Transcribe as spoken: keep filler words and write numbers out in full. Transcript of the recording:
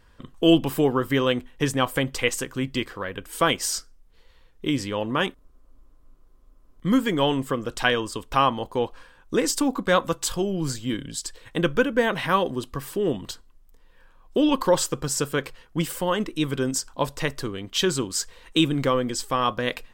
all before revealing his now fantastically decorated face. Easy on, mate. Moving on from the tales of Tā Moko, let's talk about the tools used, and a bit about how it was performed. All across the Pacific, we find evidence of tattooing chisels, even going as far back